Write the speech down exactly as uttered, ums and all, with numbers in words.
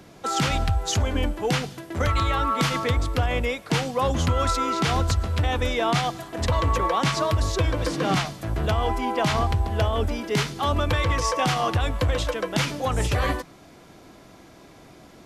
Sweet swimming pool, pretty young guinea pigs playing it cool. Rolls Royces, yachts, caviar. I told you once I'm a superstar. La-dee-da, la-dee-dee, I'm a megastar. Don't question me, wanna show